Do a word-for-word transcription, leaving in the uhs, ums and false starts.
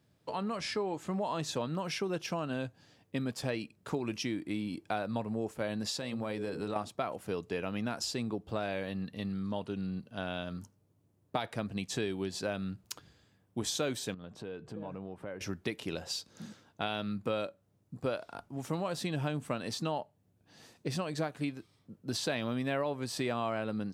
I'm not sure, from what I saw, I'm not sure they're trying to imitate Call of Duty uh, Modern Warfare in the same way that the last Battlefield did. I mean, that single player in, in Modern um, Bad Company two was um, was so similar to, to yeah. Modern Warfare, it was ridiculous. Um, but but from what I've seen at Homefront, it's not it's not exactly the, the same. I mean, there obviously are elements